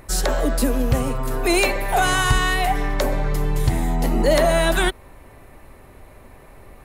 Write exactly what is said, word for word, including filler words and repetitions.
So to make me cry and never